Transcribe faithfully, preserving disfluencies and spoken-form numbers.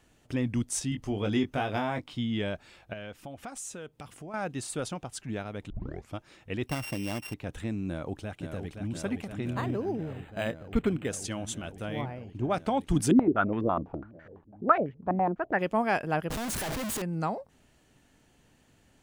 plein d'outils pour les parents qui euh, euh, font face euh, parfois à des situations particulières avec l'enfant. Elle est enseignante, c'est Catherine euh, Auclair qui est euh, avec Auclair, nous. Salut Catherine. Allô. Euh, toute une question ce matin. Ouais. Doit-on tout dire à nos enfants? Oui, ben, en fait, la réponse, la réponse rapide, c'est non.